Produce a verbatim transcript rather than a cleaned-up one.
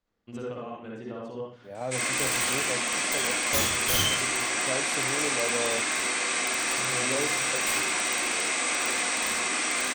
'N separaten Ventilator. Ja, das ist ja so, dass das kleinste Volumen, aber